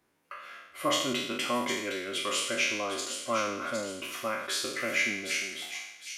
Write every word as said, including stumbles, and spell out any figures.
Thrust into the target areas were specialized iron-hand flak suppression missions.